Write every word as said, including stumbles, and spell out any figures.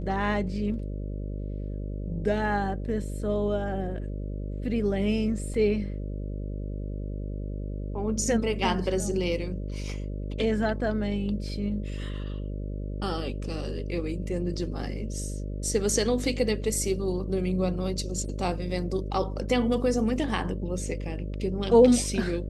dificuldade da pessoa freelancer. Ou desempregado brasileiro. Exatamente. Ai, cara, eu entendo demais. Se você não fica depressivo domingo à noite, você tá vivendo... Tem alguma coisa muito errada com você, cara. Porque não é Ou... possível.